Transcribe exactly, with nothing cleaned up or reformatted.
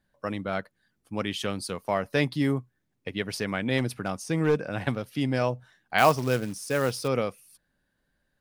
running back from what he's shown so far. Thank you. If you ever say my name, it's pronounced Singrid, and I am a female. I also live in Sarasota,